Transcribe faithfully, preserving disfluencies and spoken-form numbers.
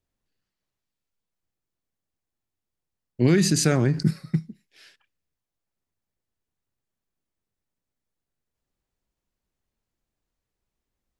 Oui, c'est ça, oui.